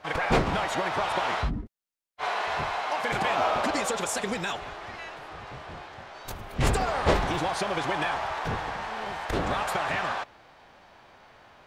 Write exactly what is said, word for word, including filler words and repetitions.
Nice running crossbody. Off into the pin. Could be in search of a second win now. Stunner! He's lost some of his win now. Drops the hammer.